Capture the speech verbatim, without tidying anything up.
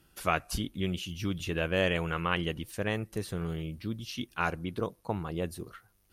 Infatti, gli unici giudici ad avere una maglia differente sono i giudici arbitro con maglia azzurra.